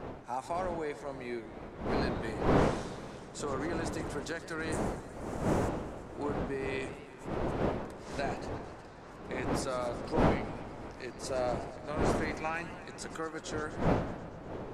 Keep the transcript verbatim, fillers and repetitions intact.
How far away from you will it be? So a realistic trajectory would be that. It's a drawing. It's uh, not a straight line, it's a curvature.